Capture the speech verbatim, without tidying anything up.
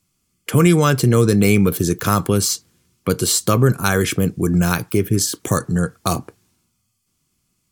Tony wanted to know the name of his accomplice, but the stubborn Irishman would not give his partner up.